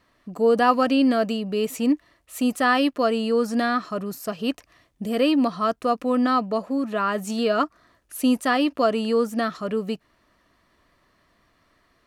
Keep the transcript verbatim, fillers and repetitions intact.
गोदावरी नदी बेसिन सिँचाइ परियोजनाहरूसहित धेरै महत्त्वपूर्ण बहु राज्यीय सिँचाइ परियोजनाहरू विकसित